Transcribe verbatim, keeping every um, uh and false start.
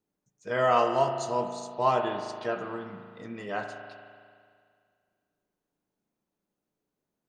There are lots of spiders gathering in the attic.